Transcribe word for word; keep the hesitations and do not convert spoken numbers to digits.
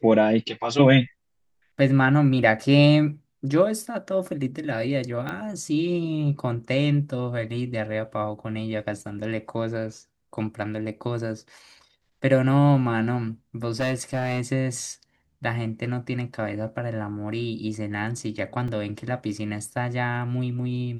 por ahí. ¿Qué pasó, eh? Pues mano, mira que yo estaba todo feliz de la vida, yo así, contento, feliz, de arriba para abajo con ella, gastándole cosas, comprándole cosas. Pero no, mano, vos sabes que a veces la gente no tiene cabeza para el amor y, y se lanza y ya cuando ven que la piscina está ya muy, muy,